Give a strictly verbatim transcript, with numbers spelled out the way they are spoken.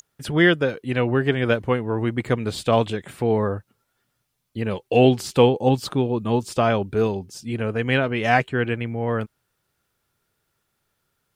It's weird that, you know, we're getting to that point where we become nostalgic for, you know, old sto- old school and old style builds. You know, they may not be accurate anymore.